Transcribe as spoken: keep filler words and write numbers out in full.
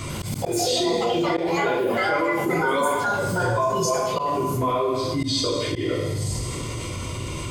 Miles east of here.